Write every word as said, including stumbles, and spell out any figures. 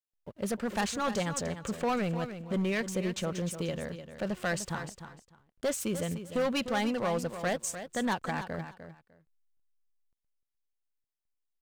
is a professional dancer performing with the New York City Children's Theater for the first time. This season, he will be playing the roles of Fritz, the Nutcracker,